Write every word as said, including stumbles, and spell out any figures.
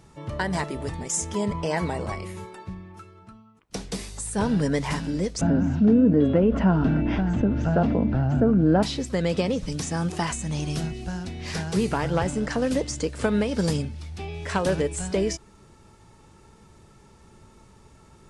I'm happy with my skin and my life. Some women have lips as smooth as they talk, so supple, so luscious they make anything sound fascinating. Revitalizing Color Lipstick from Maybelline. Color that stays